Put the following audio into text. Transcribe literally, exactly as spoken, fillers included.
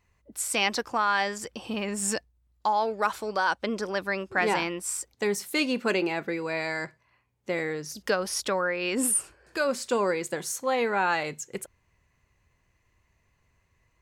Santa Claus is all ruffled up and delivering presents. Yeah. There's figgy pudding everywhere. There's ghost stories. Ghost stories. There's sleigh rides. It's